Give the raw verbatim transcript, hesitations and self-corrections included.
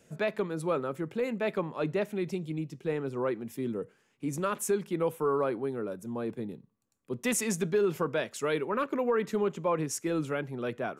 Beckham as well. Now, if you're playing Beckham, I definitely think you need to play him as a right midfielder. He's not silky enough for a right winger, lads, in my opinion. But this is the build for Bex, right? We're not going to worry too much about his skills or anything like that.